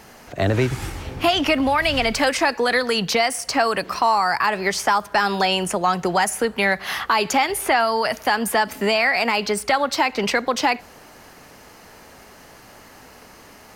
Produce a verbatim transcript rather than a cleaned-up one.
Anavi? Hey, good morning. And a tow truck literally just towed a car out of your southbound lanes along the West Loop near I ten. So thumbs up there. And I just double checked and triple checked.